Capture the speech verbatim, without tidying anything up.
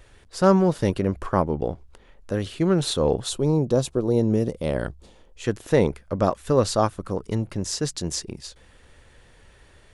Some will think it improbable that a human soul swinging desperately in mid-air should think about philosophical inconsistencies.